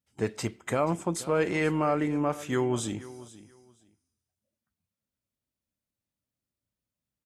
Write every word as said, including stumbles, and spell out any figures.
Der Tipp kam von zwei ehemaligen Mafiosi.